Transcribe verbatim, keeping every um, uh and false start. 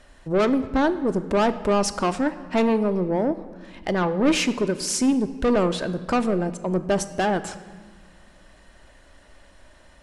Warming pan with a bright brass cover hanging on the wall, and I wish you could have seen the pillows and the coverlet on the best bed.